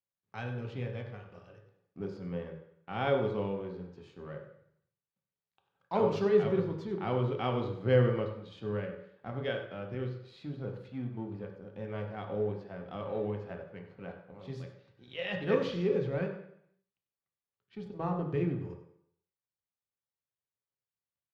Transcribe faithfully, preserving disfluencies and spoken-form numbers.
I didn't know she had that kind of body. Listen, man, I was always into Shrek. Oh, Shrek's beautiful was, too. I was I was very much into Shrek. I forgot uh, there was she was in a few movies after, and like I always had I always had a thing for that one. She's like, yeah, you know who she is, right? She's the mom of Baby Boy.